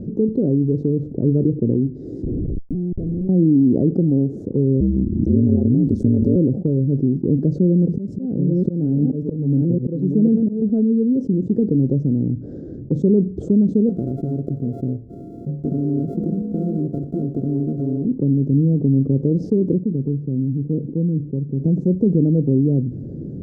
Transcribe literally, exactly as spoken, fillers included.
corto, hay de esos, hay varios por ahí. También hay, hay como eh, hay una alarma que suena todos los jueves aquí. En caso de emergencia eh, suena en cualquier momento, pero si suena en la noche al mediodía significa que no pasa nada. Es solo, suena solo para saber qué pasa. Cuando tenía como catorce, trece, catorce años, fue, fue muy fuerte, tan fuerte que no me podía